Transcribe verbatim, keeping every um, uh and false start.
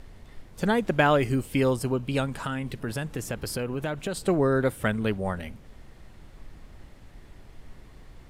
Tonight, the Ballyhoo feels it would be unkind to present this episode without just a word of friendly warning.